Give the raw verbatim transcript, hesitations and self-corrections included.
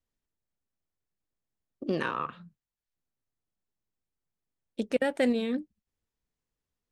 No. ¿Y qué edad tenían?